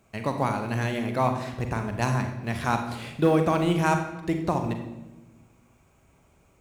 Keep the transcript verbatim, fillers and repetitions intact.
กว่าๆแล้วนะฮะยังไงก็ไปตามกันได้นะครับโดยตอนนี้ครับ TikTok เนี่ย